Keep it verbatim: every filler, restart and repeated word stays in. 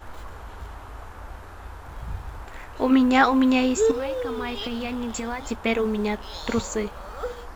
у меня у меня есть майка майка я не дела теперь у меня трусы